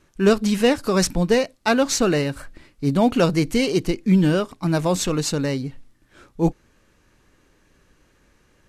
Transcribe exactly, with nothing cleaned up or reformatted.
L'heure d'hiver correspondait à l'heure solaire, et donc l'heure d'été était une heure en avance sur le soleil. Au